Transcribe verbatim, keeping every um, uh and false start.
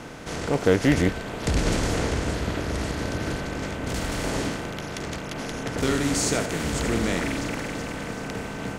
Okay, G G. thirty seconds remain.